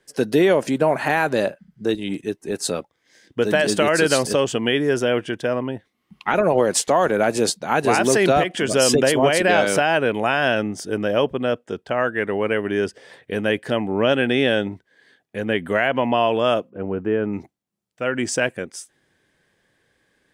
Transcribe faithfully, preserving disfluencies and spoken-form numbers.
It's the deal. If you don't have it, then you it, it's a. But that started a, on it, social media. Is that what you're telling me? I don't know where it started. I just I just well, I've looked seen up pictures of them. They wait ago. outside in lines and they open up the Target or whatever it is, and they come running in, and they grab them all up, and within thirty seconds,